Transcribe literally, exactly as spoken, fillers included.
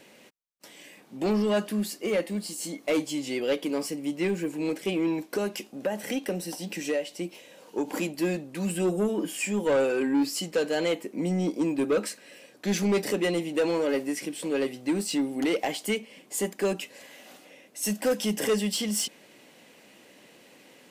Bonjour à tous et à toutes, ici I T Jailbreak et dans cette vidéo je vais vous montrer une coque batterie comme ceci que j'ai acheté au prix de douze euros sur euh, le site internet Mini in the Box, que je vous mettrai bien évidemment dans la description de la vidéo si vous voulez acheter cette coque. Cette coque est très utile si